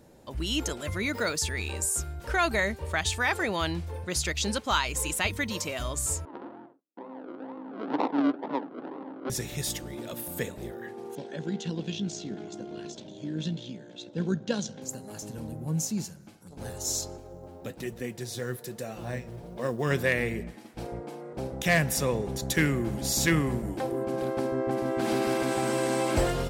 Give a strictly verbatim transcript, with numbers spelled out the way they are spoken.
We deliver your groceries. Kroger, fresh for everyone. Restrictions apply. See site for details. It's a history of failure. For every television series that lasted years and years, there were dozens that lasted only one season or less. But did they deserve to die? Or were they canceled too soon?